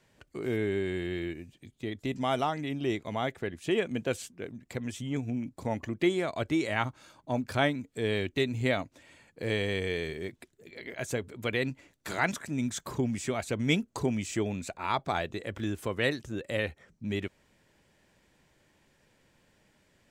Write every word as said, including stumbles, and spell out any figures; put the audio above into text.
Øh, det, det er et meget langt indlæg og meget kvalificeret, men der kan man sige, at hun konkluderer, og det er omkring øh, den her, øh, altså hvordan granskningskommission, altså Mink-kommissionens arbejde er blevet forvaltet af Mette